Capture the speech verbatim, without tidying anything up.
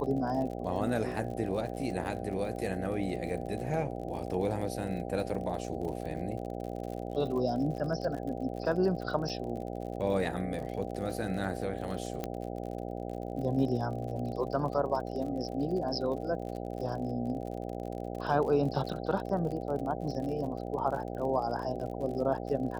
فاضي معاك. ما هو انا لحد دلوقتي لحد دلوقتي انا ناوي اجددها وهطولها مثلا تلات اربع شهور، فاهمني؟ حلو، يعني انت مثلا احنا بنتكلم في خمس شهور. اه يا عم حط مثلا ان انا هساوي خمس شهور. جميل يا عم جميل. قدامك اربع ايام يا زميلي، عايز اقول لك يعني حاول. انت هتروح رايح تعمل ايه؟ طيب معاك ميزانية مفتوحة رايح تروق على حالك، ولا رايح تعمل